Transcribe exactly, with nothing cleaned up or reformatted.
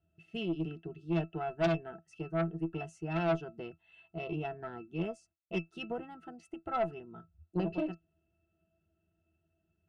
η λειτουργία του αδένα, σχεδόν διπλασιάζονται ε, οι ανάγκες, εκεί μπορεί να εμφανιστεί πρόβλημα. Okay. Οπότε...